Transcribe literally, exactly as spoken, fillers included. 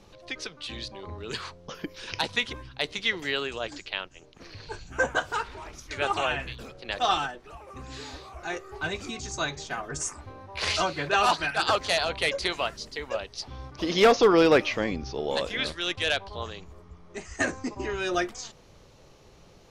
I think some Jews knew him really well. I think I think he really liked accounting. I think that's why he connected. God. I I think he just likes showers. Okay, that was bad. Okay, okay, too much, too much. He, he also really liked trains a lot. He was know? really good at plumbing. He really liked.